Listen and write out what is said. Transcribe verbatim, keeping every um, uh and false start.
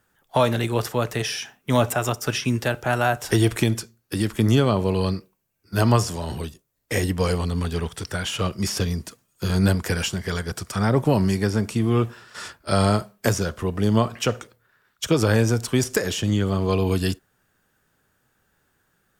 hajnalig ott volt, és nyolcszázadszor is interpellált. Egyébként, egyébként nyilvánvalóan nem az van, hogy egy baj van a magyar oktatással, miszerint nem keresnek eleget a tanárok. Van még ezen kívül uh, ezer probléma, csak, csak az a helyzet, hogy ez teljesen nyilvánvaló, hogy egy